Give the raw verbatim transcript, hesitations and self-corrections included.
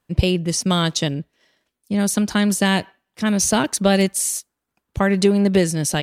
paid this much. And, you know, sometimes that kind of sucks, but it's part of doing the business, I